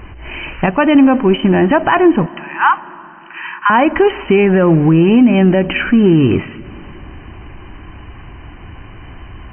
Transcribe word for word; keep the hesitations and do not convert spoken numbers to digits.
약화되는 거 보시면서 빠른 속도요. I could see the wind in the trees.